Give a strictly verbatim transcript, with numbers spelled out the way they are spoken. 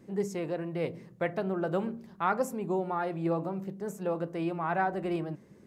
ചന്ദ്രശേഖറിൻ്റെ പെട്ടെന്നുള്ളതും ആകസ്മികവുമായ വിയോഗം ഫിറ്റ്നസ് ലോകത്തെയും ആരാധകരെയും